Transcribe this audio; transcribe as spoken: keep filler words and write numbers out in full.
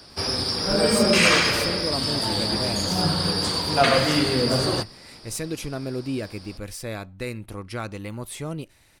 Essendo la musica diversa, essendoci una melodia che di per sé ha dentro già delle emozioni,